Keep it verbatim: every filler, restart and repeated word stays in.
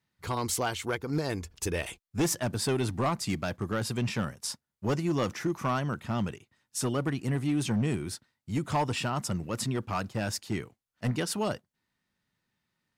com slash recommend today. This episode is brought to you by Progressive Insurance. Whether you love true crime or comedy, celebrity interviews or news, you call the shots on what's in your podcast queue. And guess what?